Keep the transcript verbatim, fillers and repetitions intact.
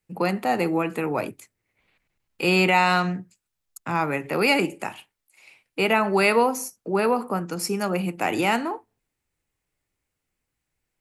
cincuenta de Walter White. Era, a ver, te voy a dictar. Eran huevos, huevos con tocino vegetariano,